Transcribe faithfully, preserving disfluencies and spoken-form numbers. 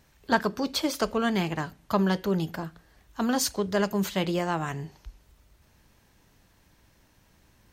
La caputxa és de color negre, com la túnica, amb l'escut de la confraria davant.